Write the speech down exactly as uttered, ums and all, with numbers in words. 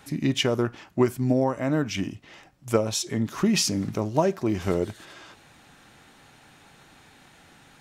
each other with more energy, thus increasing the likelihood